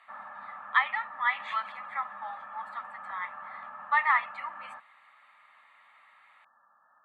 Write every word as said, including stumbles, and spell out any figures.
I don't mind working from home most of the time, but I do miss